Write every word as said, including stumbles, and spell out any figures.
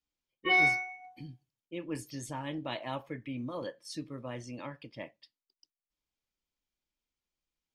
It was, it was designed by Alfred B. Mullett, supervising architect.